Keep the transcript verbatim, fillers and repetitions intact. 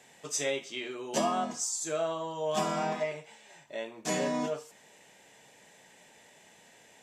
We'll take you up so high and get the